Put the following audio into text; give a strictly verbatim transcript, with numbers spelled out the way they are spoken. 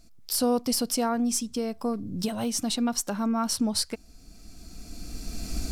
co ty sociální sítě jako dělají s našima vztahama, s mozkem.